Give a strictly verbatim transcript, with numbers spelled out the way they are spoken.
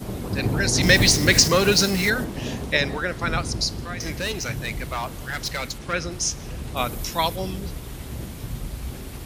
And we're going to see maybe some mixed motives in here, and we're going to find out some surprising things, I think, about perhaps God's presence, uh, the problems,